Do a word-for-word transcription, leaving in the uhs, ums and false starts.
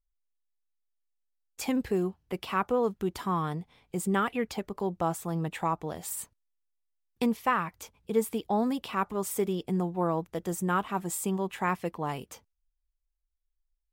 Thimphu, the capital of Bhutan, is not your typical bustling metropolis. In fact, it is the only capital city in the world that does not have a single traffic light.